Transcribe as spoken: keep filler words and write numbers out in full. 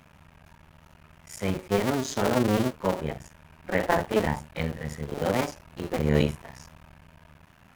Se hicieron solo mil copias, repartidas entre seguidores y periodistas.